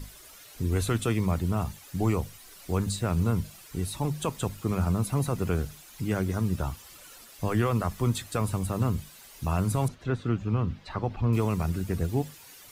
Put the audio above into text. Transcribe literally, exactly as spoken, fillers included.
외설적인 말이나 모욕, 원치 않는 이 성적 접근을 하는 상사들을 이야기합니다. 어, 이런 나쁜 직장 상사는 만성 스트레스를 주는 작업 환경을 만들게 되고